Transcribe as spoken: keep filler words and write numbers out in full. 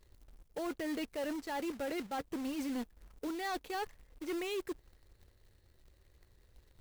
Hotel दे कर्मचारी बड़े बदतमीज न। उ'न्नै आखेआ जे में इक